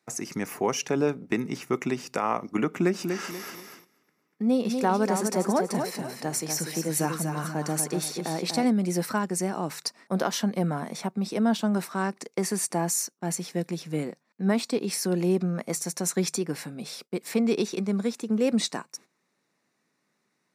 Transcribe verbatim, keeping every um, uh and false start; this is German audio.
was ich mir vorstelle, bin ich wirklich da glücklich? Nee, ich nee, glaube, ich das glaube, ist der das Grund ist der dafür, Grund, dass ich dass so viele ich Sachen, Sachen mache, dass, dass ich, äh, ich stelle mir diese Frage sehr oft und auch schon immer. Ich habe mich immer schon gefragt, ist es das, was ich wirklich will? Möchte ich so leben? Ist das das Richtige für mich? Finde ich in dem richtigen Leben statt?